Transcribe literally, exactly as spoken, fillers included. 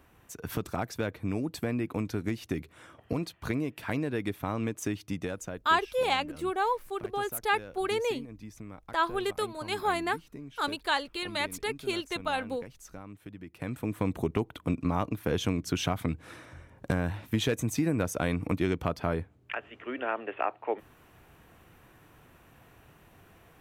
Vertragswerk notwendig und richtig und bringe keine der Gefahren mit sich, die derzeit আর কি এক জোড়াও football start পড়ে নেই তাহলে তো মনে হয় না আমি কালকের ম্যাচটা খেলতে পারবো Rechtsrahmen für die Bekämpfung von Produkt- und Markenfälschungen zu schaffen. Äh, wie schätzen Sie denn das ein und Ihre Partei? Also die Grünen haben das Abkommen